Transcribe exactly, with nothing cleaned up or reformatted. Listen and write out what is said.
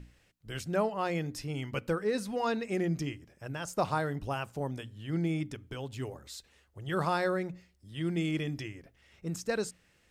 There's no I in team, but there is one in Indeed, and that's the hiring platform that you need to build yours. When you're hiring, you need Indeed. Instead of